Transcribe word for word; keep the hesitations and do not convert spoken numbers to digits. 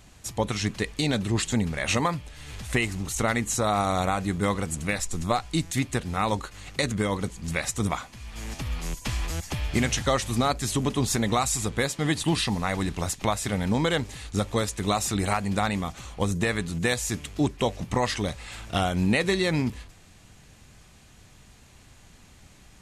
Potražite i na društvenim mrežama, Facebook stranica Radio Beograd dvesta dva i Twitter nalog et Beograd dvesta dva. Inače, kao što znate, subotom se ne glasa za pesme, već slušamo najbolje plasirane numere za koje ste glasali radnim danima od devet do deset u toku prošle uh, nedelje.